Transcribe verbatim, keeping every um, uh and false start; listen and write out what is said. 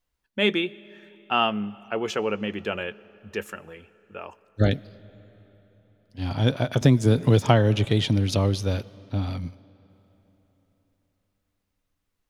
Maybe. Um, I wish I would have maybe done it differently, though. Right. Yeah, I, I I think that with higher education, there's always that um,